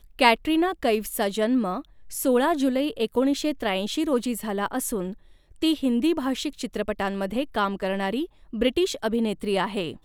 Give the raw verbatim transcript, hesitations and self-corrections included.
Catarina कैफचा जन्म सोळा जुलै एकोणीसशे त्र्याऐंशी रोजी झाला असून ती हिंदी भाषिक चित्रपटांमध्ये काम करणारी ब्रिटिश अभिनेत्री आहे.